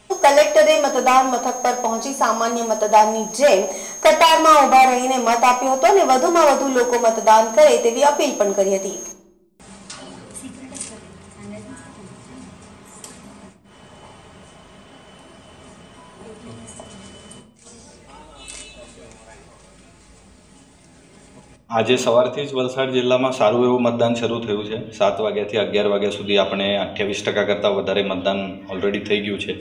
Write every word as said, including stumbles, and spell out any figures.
કલેક્ટરે મતદાન મથક પર પહોંચી સામાન્ય મતદાનની જેમ કતારમાં ઉભા રહીને મત આપ્યો હતો અને વધુમાં વધુ લોકો મતદાન કરે તેવી અપીલ પણ કરી હતી। આજે સવારથી જ વલસાડ જિલ્લામાં સારું એવું મતદાન શરૂ થયું છે। સાત વાગ્યાથી અગિયાર વાગ્યા સુધી આપણે અઠ્યાવીસ ટકા કરતાં વધારે મતદાન ઓલરેડી થઈ ગયું છે।